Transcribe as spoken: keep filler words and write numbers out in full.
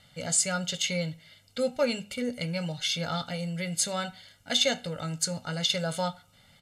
asiam chachin tu point thil engemaw hria a in rin chuan a hriat tur ang chu ala shelava